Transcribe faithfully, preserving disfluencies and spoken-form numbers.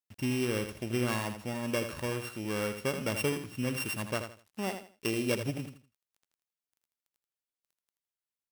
euh, trouver un point d'accroche ou euh, ça, bah ça au final c'est sympa. Ouais. Et il y a beaucoup